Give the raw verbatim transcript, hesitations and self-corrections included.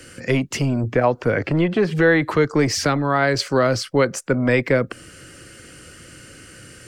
eighteen Delta. Can you just very quickly summarize for us what's the makeup